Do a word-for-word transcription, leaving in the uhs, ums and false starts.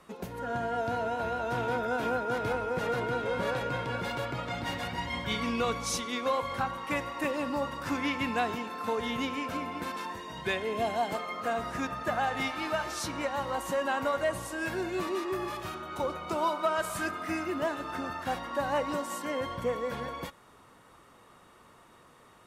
命をかけても悔いない恋に出会った二人は幸せなのです。言葉少なく肩寄せて